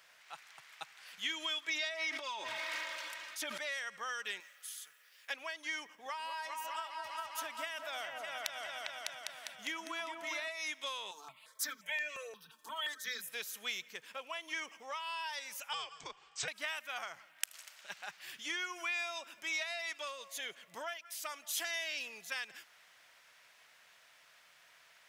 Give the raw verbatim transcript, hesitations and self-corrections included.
You will be able to bear burdens. And when you rise up together, you will be able to build bridges this week. When you rise up together, you will be able to break some chains and